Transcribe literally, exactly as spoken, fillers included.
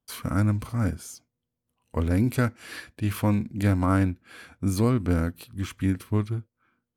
für einen Preis. Olenka, die von Germain Solberg gespielt wurde,